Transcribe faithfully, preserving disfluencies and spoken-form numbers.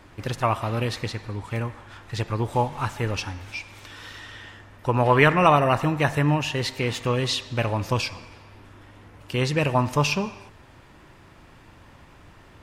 y tres trabajadores que se produjeron, que se produjo hace dos años. Como Gobierno, la valoración que hacemos es que esto es vergonzoso, que es vergonzoso